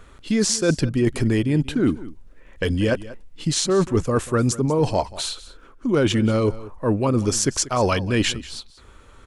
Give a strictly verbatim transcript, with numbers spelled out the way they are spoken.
He is said to be a Canadian too, and yet he served with our friends the Mohawks, who, as you know, are one of the six allied nations.